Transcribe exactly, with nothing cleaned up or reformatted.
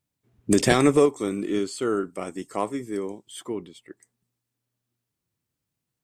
The Town of Oakland is served by the Coffeyville School District.